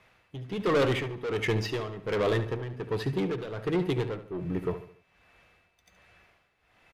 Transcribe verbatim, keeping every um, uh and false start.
Il titolo ha ricevuto recensioni prevalentemente positive dalla critica e dal pubblico.